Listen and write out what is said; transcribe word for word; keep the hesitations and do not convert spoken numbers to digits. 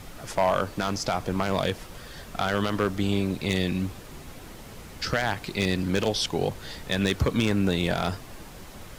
far, nonstop in my life. I remember being in track in middle school, and they put me in the uh,